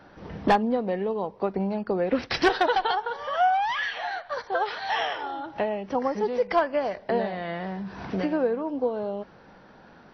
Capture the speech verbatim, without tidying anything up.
남녀 멜로가 없거든요. 그 외롭다. 네, 정말 솔직하게 네. 네. 되게 외로운 거예요.